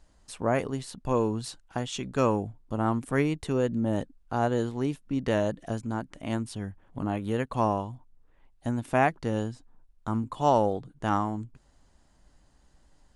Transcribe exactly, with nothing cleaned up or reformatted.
rightly suppose I should go, but I'm free to admit I'd as lief be dead as not to answer when I get a call, and the fact is, I'm called down